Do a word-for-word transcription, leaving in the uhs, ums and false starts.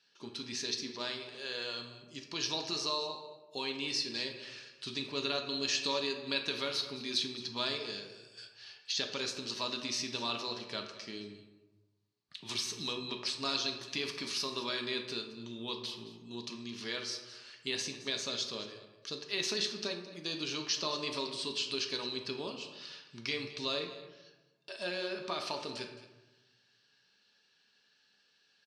como tu disseste bem, uh, e depois voltas ao, ao início, né? Tudo enquadrado numa história de metaverso, como dizes muito bem. Uh, isto já parece que estamos a falar da D C e da Marvel, Ricardo, que uma, uma personagem que teve que a versão da Bayonetta no outro, no outro universo, e é assim que começa a história. Portanto, é só isto que eu tenho ideia do jogo, que está ao nível dos outros dois que eram muito bons, de gameplay. Uh, pá, falta-me ver.